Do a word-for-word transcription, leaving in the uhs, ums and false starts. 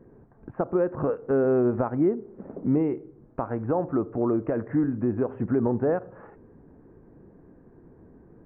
Ça peut être euh, varié, mais par exemple pour le calcul des heures supplémentaires,